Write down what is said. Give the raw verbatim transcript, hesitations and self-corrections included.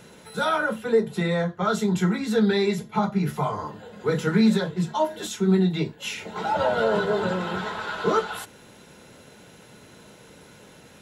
Zara Phillips here, passing Theresa May's puppy farm, where Theresa is off to swim in a ditch. Oops!